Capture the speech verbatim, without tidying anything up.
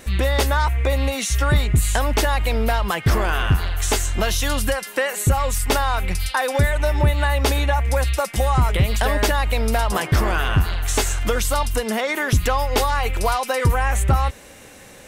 Been up in these streets, I'm talking about my Crocs. The shoes that fit so snug, I wear them when I meet up with the plug. Gangster. I'm talking about my Crocs. There's something haters don't like while they rest on